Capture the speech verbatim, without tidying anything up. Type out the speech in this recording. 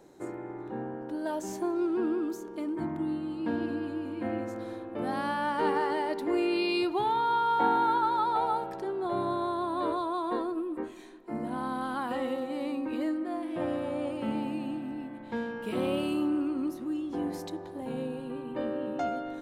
Blossoms in the breeze that we walked among, lying in the hay, games we used to play,